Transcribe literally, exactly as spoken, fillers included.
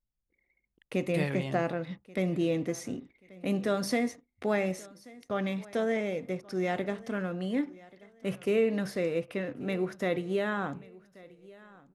que tienes Qué que bien. estar pendiente, sí. Entonces, pues con esto de, de estudiar gastronomía, es que, no sé, es que me gustaría